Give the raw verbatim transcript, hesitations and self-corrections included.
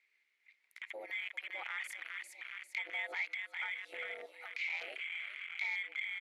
For when I, people ask me, and they're like, are you okay? And